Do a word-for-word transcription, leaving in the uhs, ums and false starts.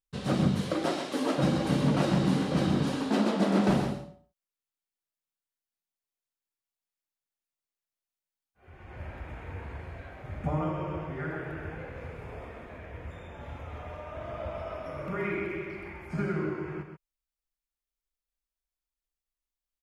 Opponent here. Three, two.